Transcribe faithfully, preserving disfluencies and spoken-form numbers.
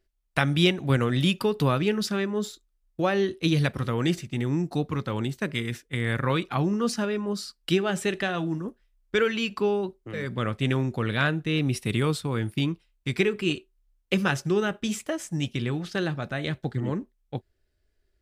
También, bueno, Liko todavía no sabemos cuál, ella es la protagonista y tiene un coprotagonista que es eh, Roy. Aún no sabemos qué va a hacer cada uno, pero Liko, mm. eh, bueno, tiene un colgante misterioso, en fin, que creo que, es más, no da pistas ni que le gustan las batallas Pokémon. Mm.